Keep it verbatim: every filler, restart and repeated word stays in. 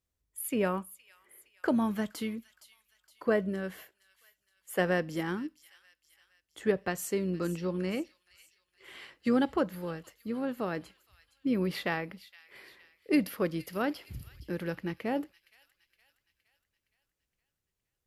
Sia, comment vas-tu? Quoi de neuf? Ça va bien? Tu as passé une bonne journée? Jó napod volt? Jól vagy? Mi újság? Üdv, hogy itt vagy. Örülök neked.